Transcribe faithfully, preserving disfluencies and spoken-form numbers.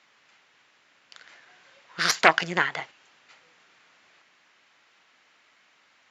жестоко не надо